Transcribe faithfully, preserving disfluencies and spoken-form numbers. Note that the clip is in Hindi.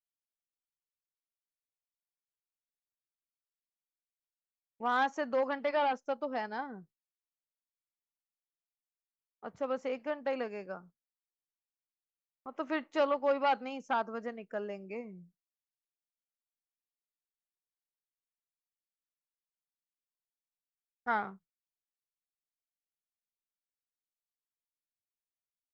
वहां से दो घंटे का रास्ता तो है ना। अच्छा, बस एक घंटा ही लगेगा। हाँ तो फिर चलो कोई बात नहीं, सात बजे निकल लेंगे। हाँ।